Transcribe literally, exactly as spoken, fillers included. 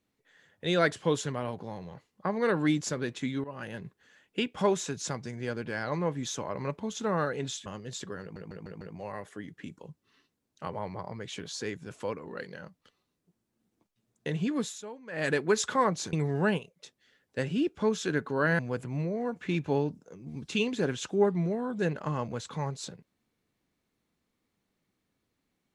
and he likes posting about Oklahoma. I'm going to read something to you, Ryan. He posted something the other day. I don't know if you saw it. I'm going to post it on our Instagram, Instagram tomorrow for you people. I'll, I'll, I'll make sure to save the photo right now. And he was so mad at Wisconsin being ranked that he posted a graph with more people, teams that have scored more than um, Wisconsin.